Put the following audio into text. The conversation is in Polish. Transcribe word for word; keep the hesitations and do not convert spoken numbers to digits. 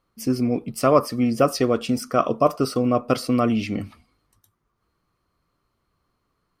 Stoicyzmu i cała cywilizacja łacińska oparte są na personalizmie